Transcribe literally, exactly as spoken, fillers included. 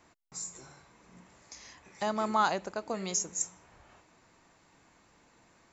mma это какой месяц